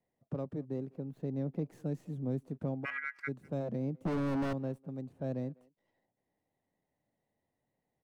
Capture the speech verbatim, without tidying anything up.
próprio dele, que eu não sei nem o que, que são esses mods, tipo, é um bagulho diferente, e uma maionese também diferente.